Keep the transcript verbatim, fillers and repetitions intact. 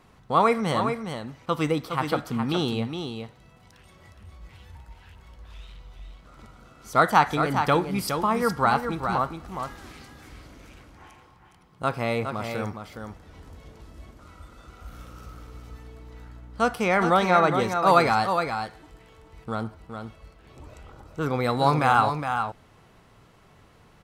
One away from him. One away from him. Hopefully they catch, Hopefully up, they to catch me. up to me. Start attacking, Start attacking and don't and use don't fire use breath. Fire I mean, breath. Come on. I mean, come on. Okay, okay, mushroom. Mushroom. Okay, I'm okay, running out of ideas. Oh, I got it. Oh, I got it. Run, run. This is gonna be a long battle. Long battle.